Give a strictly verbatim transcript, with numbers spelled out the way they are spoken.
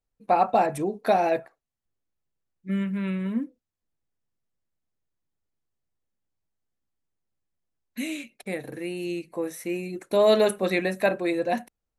Papa, yuca. Ujú. Qué rico, sí. Todos los posibles carbohidratos.